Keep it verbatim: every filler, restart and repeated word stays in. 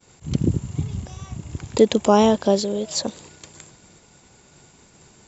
ты тупая оказывается